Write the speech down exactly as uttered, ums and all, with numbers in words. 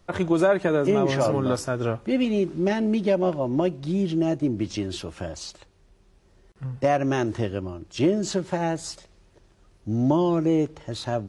اخی گذر کرد از مباحث ملا صدرا. ببینید من میگم آقا ما گیر ندیم به جنس و فصل. در منطقمان جنس و فصل مال تصور